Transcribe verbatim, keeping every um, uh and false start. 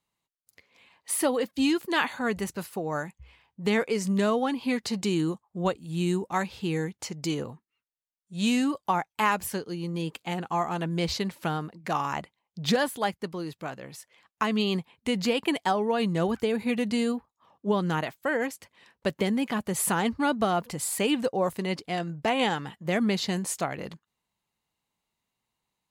So if you've not heard this before, there is no one here to do what you are here to do. You are absolutely unique and are on a mission from God, just like the Blues Brothers. I mean, did Jake and Elroy know what they were here to do? Well, not at first, but then they got the sign from above to save the orphanage, and bam, their mission started.